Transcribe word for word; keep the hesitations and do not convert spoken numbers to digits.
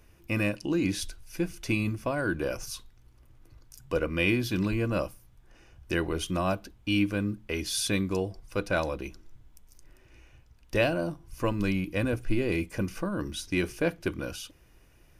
and at least fifteen fire deaths. But amazingly enough, there was not even a single fatality. Data from the N F P A confirms the effectiveness